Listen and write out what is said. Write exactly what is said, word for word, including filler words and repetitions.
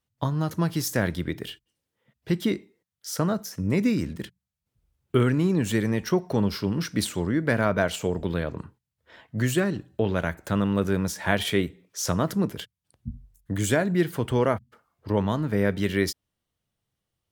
anlatmak ister gibidir. Peki sanat ne değildir? Örneğin üzerine çok konuşulmuş bir soruyu beraber sorgulayalım. Güzel olarak tanımladığımız her şey sanat mıdır? Güzel bir fotoğraf, roman veya bir resim